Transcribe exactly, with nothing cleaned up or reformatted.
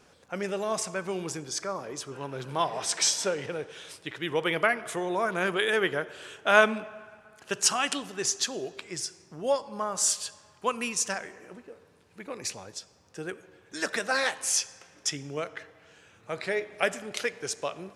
I mean, the last time everyone was in disguise with one of those masks, so, you know, you could be robbing a bank for all I know, but there we go. Um, the title for this talk is, What Must, What Needs to Happen? Have we got, have we got any slides? Did it? Look at that! Teamwork. Okay, I didn't click this button.